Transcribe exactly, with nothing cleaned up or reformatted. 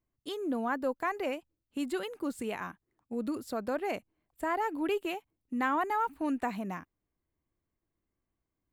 ᱤᱧ ᱱᱚᱶᱟ ᱫᱳᱠᱟᱱ ᱨᱮ ᱦᱤᱡᱩᱜ ᱤᱧ ᱠᱩᱥᱤᱭᱟᱜᱼᱟ ᱾ ᱩᱫᱩᱜ ᱥᱚᱫᱚᱨ ᱨᱮ ᱥᱟᱨᱟ ᱜᱷᱩᱲᱤ ᱜᱮ ᱱᱟᱣᱟ ᱱᱟᱣᱟ ᱯᱷᱳᱱ ᱛᱟᱦᱮᱱᱟ ᱾